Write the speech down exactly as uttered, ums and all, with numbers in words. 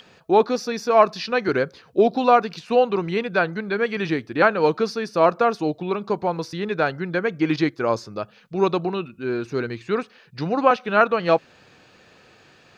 Vaka sayısı artışına göre okullardaki son durum yeniden gündeme gelecektir. Yani vaka sayısı artarsa okulların kapanması yeniden gündeme gelecektir aslında. Burada bunu e, söylemek istiyoruz. Cumhurbaşkanı Erdoğan yaptığı